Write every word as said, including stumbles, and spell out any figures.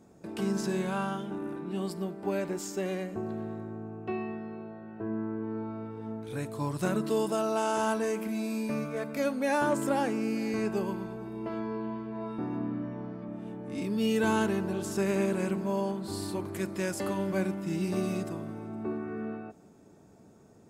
quince años no puede ser. Recordar toda la alegría que me has traído y mirar en el ser hermoso que te has convertido.